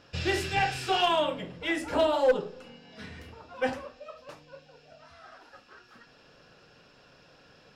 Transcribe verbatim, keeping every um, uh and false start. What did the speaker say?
This next song is called...